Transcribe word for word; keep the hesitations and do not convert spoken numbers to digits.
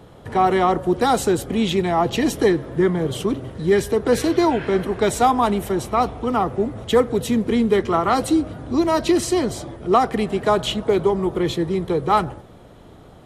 care ar putea să sprijine aceste demersuri este P S D-ul, pentru că s-a manifestat până acum, cel puțin prin declarații, în acest sens. L-a criticat și pe domnul președinte Dan